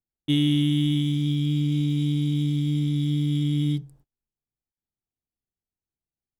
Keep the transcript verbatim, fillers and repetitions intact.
い